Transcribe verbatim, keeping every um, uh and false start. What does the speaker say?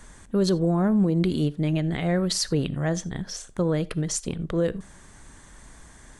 It was a warm, windy evening, and the air was sweet and resinous, the lake misty and blue.